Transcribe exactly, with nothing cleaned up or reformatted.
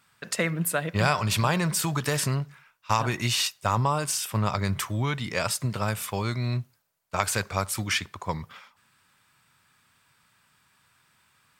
Entertainment-Seiten. Ja, und ich meine, im Zuge dessen habe ja. ich damals von der Agentur die ersten drei Folgen Darkside Park zugeschickt bekommen.